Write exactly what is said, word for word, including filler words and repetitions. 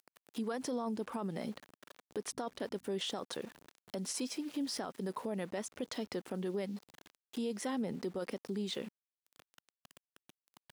He went along the promenade, but stopped at the first shelter, and seating himself in the corner best protected from the wind, he examined the book at leisure.